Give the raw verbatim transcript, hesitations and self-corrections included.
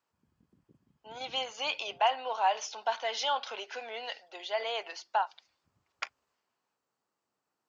Nivezé et Balmoral sont partagés entre les communes de Jalhay et de Spa.